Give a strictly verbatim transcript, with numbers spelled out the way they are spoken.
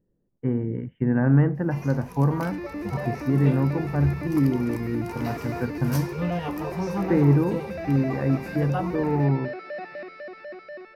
Eh, generalmente las plataformas prefieren no compartir eh, información personal, pero eh, hay cierto